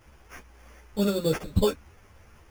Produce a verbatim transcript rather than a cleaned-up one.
One of the most important